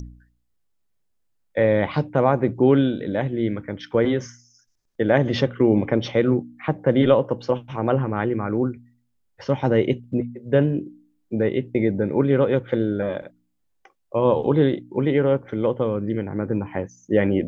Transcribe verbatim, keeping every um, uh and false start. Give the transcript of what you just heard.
آه، حتى بعد الجول الاهلي ما كانش كويس. الاهلي شكله ما كانش حلو، حتى ليه لقطه بصراحه عملها مع علي معلول، بصراحه ضايقتني جدا. ضايقتني جدا. قول لي رايك في ال... اه قول لي قول لي ايه رايك في اللقطه دي من عماد النحاس يعني؟